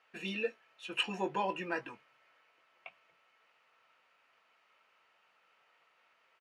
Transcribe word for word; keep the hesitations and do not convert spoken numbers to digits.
ville se trouve au bord du Mado.